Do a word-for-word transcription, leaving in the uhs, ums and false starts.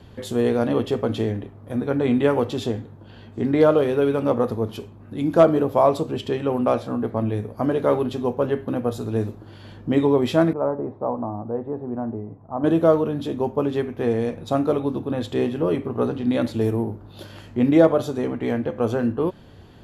Tax వేయగానే వచ్చే పని చేయండి. ఎందుకంటే ఇండియాకు వచ్చేసేయండి. ఇండియాలో ఏదో విధంగా బ్రతకొచ్చు. ఇంకా మీరు ఫాల్స్ ప్రెస్టేజ్లో ఉండాల్సినటువంటి పని లేదు. అమెరికా గురించి గొప్పలు చెప్పుకునే పరిస్థితి లేదు. మీకు ఒక విషయాన్ని క్లారిటీ ఇస్తా ఉన్నా, దయచేసి వినండి. అమెరికా గురించి గొప్పలు చెబితే సంకలు గుద్దుకునే స్టేజ్లో ఇప్పుడు ప్రజెంట్ ఇండియన్స్ లేరు. ఇండియా పరిస్థితి ఏమిటి అంటే ప్రజెంట్